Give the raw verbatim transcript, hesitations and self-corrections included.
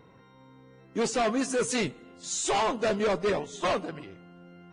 E o salmista diz assim: sonda-me, ó Deus, sonda-me.